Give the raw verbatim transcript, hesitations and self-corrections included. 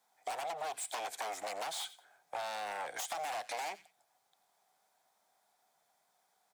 Εγώ ήμουν τους τελευταίους μήνες ε, στο Ηρακλή